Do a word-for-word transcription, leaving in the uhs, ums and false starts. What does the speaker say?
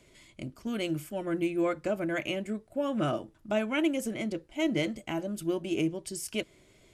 including former New York Governor Andrew Cuomo. By running as an independent, Adams will be able to skip